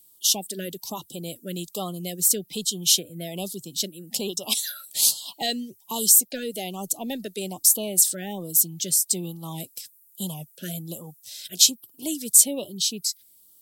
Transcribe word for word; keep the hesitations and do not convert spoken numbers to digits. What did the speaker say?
shoved a load of crap in it when he'd gone, and there was still pigeon shit in there and everything. She hadn't even cleared it out. um, I used to go there, and I'd, I remember being upstairs for hours and just doing, like, you know, playing little... And she'd leave you to it, and she'd